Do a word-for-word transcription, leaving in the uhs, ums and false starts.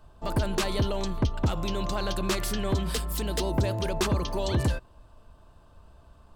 I can't die alone. I've been on par like a metronome. Finna go back with a pot of gold.